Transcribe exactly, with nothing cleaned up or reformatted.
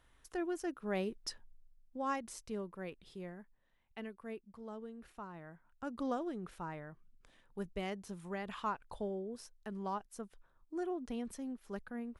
There was a grate, wide steel grate here, and a great glowing fire, a glowing fire, with beds of red-hot coals and lots of little dancing, flickering